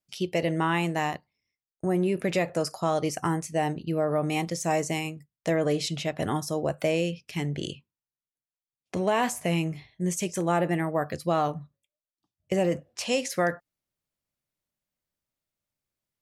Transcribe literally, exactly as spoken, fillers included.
keep it in mind that when you project those qualities onto them, you are romanticizing the relationship and also what they can be. The last thing, and this takes a lot of inner work as well, is that it takes work